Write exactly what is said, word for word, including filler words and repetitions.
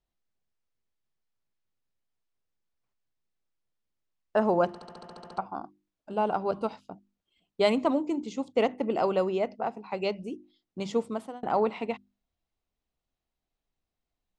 هو تحفة. لا لا، هو تحفة. يعني انت ممكن تشوف ترتب الأولويات بقى في الحاجات دي. نشوف مثلا أول حاجة.